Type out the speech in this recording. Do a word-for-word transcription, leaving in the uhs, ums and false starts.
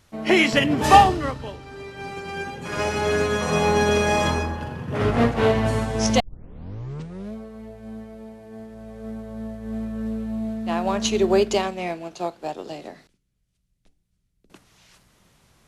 He's invulnerable! Stay. Now I want you to wait down there and we'll talk about it later.